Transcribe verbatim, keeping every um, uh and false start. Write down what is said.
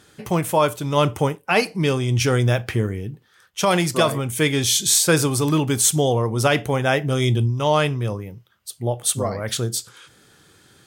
eight point five to nine point eight million during that period. Chinese government right. figures says it was a little bit smaller. It was eight point eight million to nine million. It's a lot smaller, right. actually. It's